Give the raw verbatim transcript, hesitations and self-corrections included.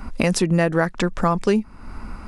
answered Ned Rector promptly.